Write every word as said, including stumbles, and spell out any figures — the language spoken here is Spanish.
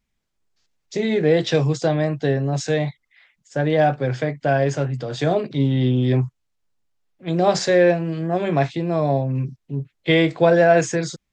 Sí, de hecho, justamente, no sé, estaría perfecta esa situación y, y no sé, no me imagino mm, qué, cuál ha de ser